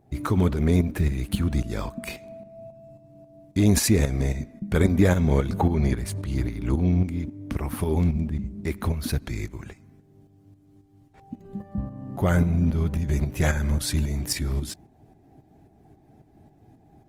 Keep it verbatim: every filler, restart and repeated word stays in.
e comodamente chiudi gli occhi. Insieme prendiamo alcuni respiri lunghi, profondi e consapevoli. Quando diventiamo silenziosi,